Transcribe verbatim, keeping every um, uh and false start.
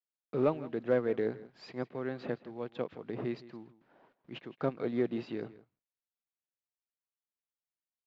Along with the dry weather, Singaporeans have to watch out for the haze too, which could come earlier this year.